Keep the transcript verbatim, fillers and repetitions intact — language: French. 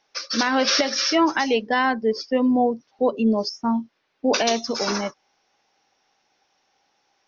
Ma réflexion à l'égard de ce mot trop innocent pour être honnête.